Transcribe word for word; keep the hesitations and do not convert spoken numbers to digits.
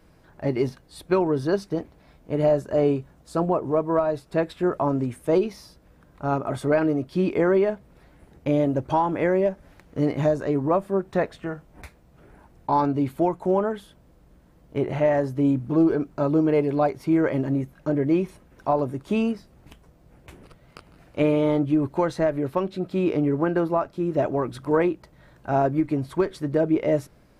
It is spill resistant. It has a somewhat rubberized texture on the face uh, or surrounding the key area and the palm area, and it has a rougher texture on the four corners. It has the blue illuminated lights here and underneath, underneath all of the keys. And you of course have your function key and your Windows lock key. That works great. Uh, you can switch the W S